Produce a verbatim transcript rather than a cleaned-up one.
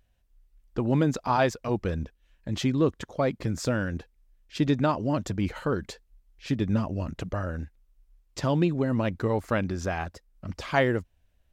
The woman's eyes opened, and she looked quite concerned. She did not want to be hurt. She did not want to burn. "Tell me where my girlfriend is at. I'm tired of